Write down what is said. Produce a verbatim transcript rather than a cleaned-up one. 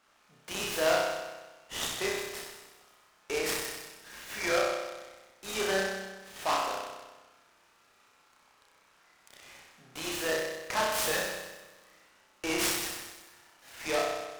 Dieser Stift ist für Ihren Vater. Diese Katze ist für